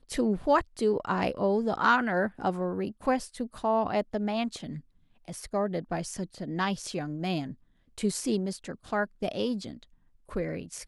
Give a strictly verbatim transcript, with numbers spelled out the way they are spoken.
To what do I owe the honor of a request to call at the mansion, escorted by such a nice young man, to see Mister Clark the agent?" queried